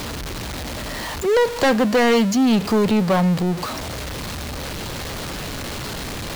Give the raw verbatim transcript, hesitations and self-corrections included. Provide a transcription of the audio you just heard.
Ну тогда иди и кури бамбук.